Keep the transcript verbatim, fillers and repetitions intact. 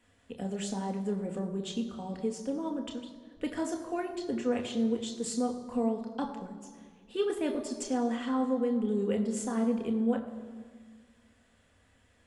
the other side of the river, which he called his thermometers, because according to the direction in which the smoke curled upwards, he was able to tell how the wind blew and decided in what